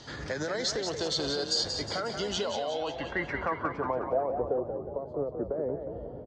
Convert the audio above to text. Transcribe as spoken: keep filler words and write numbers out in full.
And the nice thing with this is it's, it kind of gives you all like the creature comforts you might want without busting up your bank.